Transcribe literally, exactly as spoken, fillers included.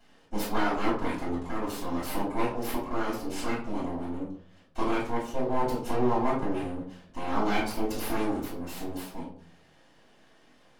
was groundbreaking approach from us, so greatly surprised and shocked the other women that after a few words of general welcoming, they all latched into silence in the same state.